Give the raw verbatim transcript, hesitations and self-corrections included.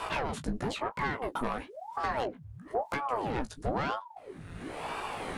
How often does your partner cry? Fine. But do you have to do it?